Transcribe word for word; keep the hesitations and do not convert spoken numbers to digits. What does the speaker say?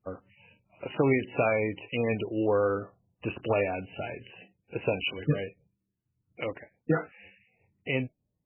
affiliate sites and or display ad sites, essentially, yeah. right? Okay. Yeah. And